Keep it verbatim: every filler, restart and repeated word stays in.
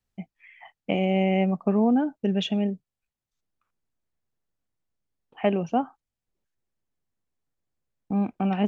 آه مكرونة بالبشاميل. حلو صح. مم. انا